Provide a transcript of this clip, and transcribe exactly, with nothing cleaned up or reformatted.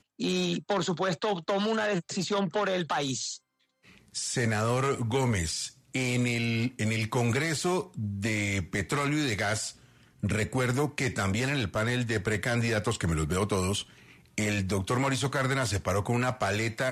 y, por supuesto, tomo una decisión por el país. Senador Gómez, en el, en el Congreso de Petróleo y de Gas, recuerdo que también en el panel de precandidatos, que me los veo todos, el doctor Mauricio Cárdenas se paró con una paleta